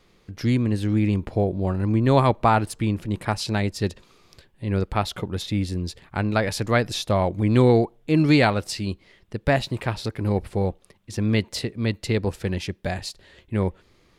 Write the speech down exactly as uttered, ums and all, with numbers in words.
Dreaming is a really important one, and we know how bad it's been for Newcastle United, you know, the past couple of seasons. And like I said right at the start, we know in reality the best Newcastle can hope for is a mid t- mid-table finish at best. You know,